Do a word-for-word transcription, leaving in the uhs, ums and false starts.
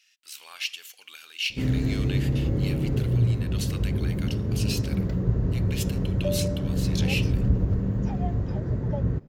Zvláště v odlehlejších regionech je vytrvalý nedostatek lékařů a sester. Jak byste tuto situaci řešili?